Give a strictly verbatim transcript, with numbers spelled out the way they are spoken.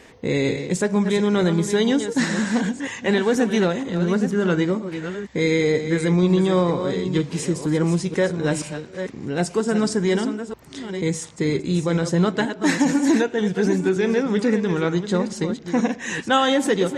Eh, está cumpliendo uno de mis sueños, en el buen sentido, ¿eh? En el buen sentido lo digo. Eh, desde muy niño eh, yo quise estudiar música, las, las cosas no se dieron, este, y bueno, se nota, se nota en mis presentaciones, mucha gente me lo ha dicho, sí. No, en serio,